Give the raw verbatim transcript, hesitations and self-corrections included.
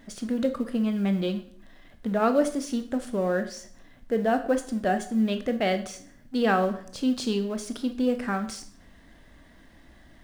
to do the cooking and mending. The dog was to sweep the floors. The duck was to dust and make the beds. The owl, Chee Chee, was to keep the accounts.